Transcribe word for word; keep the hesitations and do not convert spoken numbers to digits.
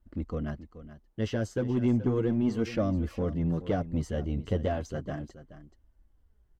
میکند. نشسته بودیم دور میز و شام میخوردیم و گپ میزدیم که در زدند.